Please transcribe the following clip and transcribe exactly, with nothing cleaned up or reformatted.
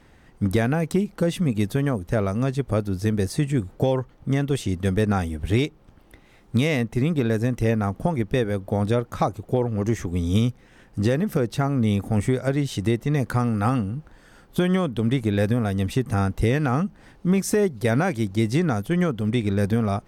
Janaki Kashmiki Tunok Telangaji Padu Zimbe Siju Kor Nyandoshi Dumbe Na Yubri. Nyan Tiringi Lezen Tena Kongi Bebe Gonjar Kaki Kor Ngurushugi, Jennifer Chang Ni Kongshu Ari Shidetine Kang Nang, Zunyo Dumdiki Ledun La Nyamshitan Tenang, Mixe Janaki Gejina Zunyo Dumdiki Ledun La